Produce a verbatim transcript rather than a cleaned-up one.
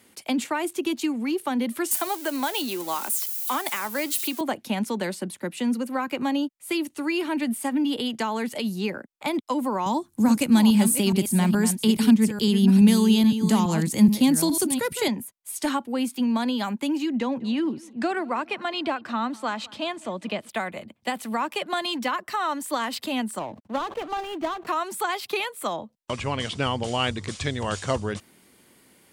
and tries to get you refunded for some of the money you lost. On average, people that cancel their subscriptions with Rocket Money save three hundred seventy-eight dollars a year. And overall, Rocket Money has saved its members eight hundred eighty million dollars in canceled subscriptions. Stop wasting money on things you don't use. Go to rocketmoney.com slash cancel to get started. That's rocketmoney.com slash cancel. rocketmoney.com slash cancel. Joining us now on the line to continue our coverage.